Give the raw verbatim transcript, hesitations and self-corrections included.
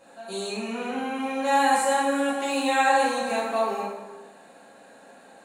إنا سنلقي عليك قول